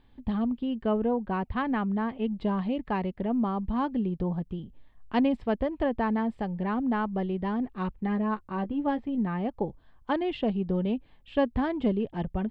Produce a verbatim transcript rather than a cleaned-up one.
धाम કી ગૌરવ ગાથા નામના એક જાહેર કાર્યક્રમમાં ભાગ લીધો હતી અને સ્વતંત્રતાના સંગ્રામના બલિદાન આપનારા આદિવાસી નાયકો અને શહીદોને શ્રદ્ધાંજલિ અર્પણ